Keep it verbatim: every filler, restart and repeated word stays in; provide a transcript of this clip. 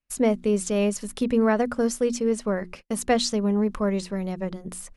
Smith these days was keeping rather closely to his work, especially when reporters were in evidence.